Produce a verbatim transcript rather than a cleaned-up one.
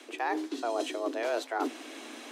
Check. So what you will do is drop